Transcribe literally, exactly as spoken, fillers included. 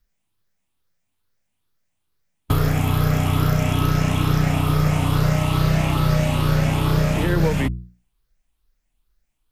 Here will be